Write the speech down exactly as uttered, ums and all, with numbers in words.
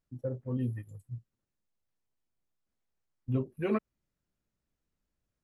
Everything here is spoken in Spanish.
Ser político. Yo, yo no